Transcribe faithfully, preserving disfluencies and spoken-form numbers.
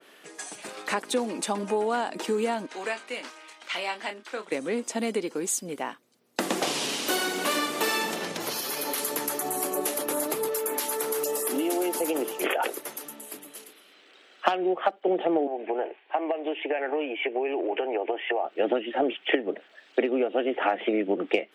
각종 정보와 교양, 오락 등 다양한 프로그램을 전해드리고 있습니다. 이후의 책임있습니다. 한국합동참모본부는 한반도 시간으로 이십오일 오전 여섯 시와 여섯 시 삼십칠 분 그리고 여섯 시 사십이 분께